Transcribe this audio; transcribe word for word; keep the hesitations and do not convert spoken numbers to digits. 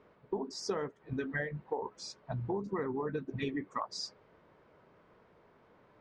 Both served in the Marine Corps, and both were awarded the Navy Cross.